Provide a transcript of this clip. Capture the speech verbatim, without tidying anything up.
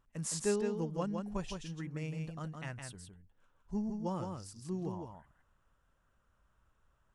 And still the one question remained unanswered. Who was Luar?